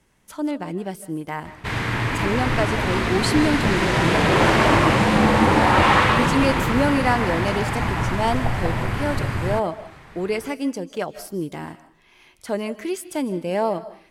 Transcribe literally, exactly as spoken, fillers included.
선을 많이 봤습니다. 작년까지 거의 오십 명 정도 만났고 그 중에 두 명이랑 연애를 시작했지만 결국 헤어졌고요. 오래 사귄 적이 없습니다. 저는 크리스찬인데요.